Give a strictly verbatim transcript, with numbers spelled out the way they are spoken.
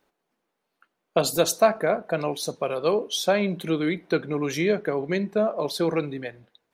Es destaca que en el separador s'ha introduït tecnologia que augmenta el seu rendiment.